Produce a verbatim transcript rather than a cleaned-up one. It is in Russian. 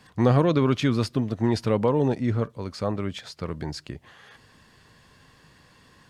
Нагороди вручив заступник міністра оборони Ігор Олександрович Старобінський.